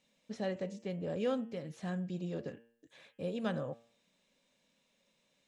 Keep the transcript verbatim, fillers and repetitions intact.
された時点では よんてんさんビリオンドル、えー、今の